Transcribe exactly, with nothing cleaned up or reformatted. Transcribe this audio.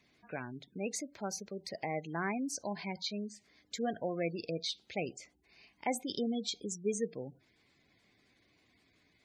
background makes it possible to add lines or hatchings to an already etched plate, as the image is visible